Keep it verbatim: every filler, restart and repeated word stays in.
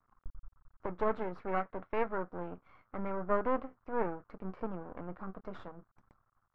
The judges reacted favorably, and they were voted through to continue in the competition.